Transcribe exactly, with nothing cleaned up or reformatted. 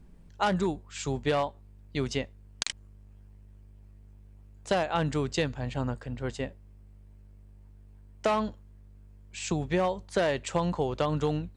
按住鼠标右键，再按住键盘上的 Ctrl 键。当鼠标在窗口当中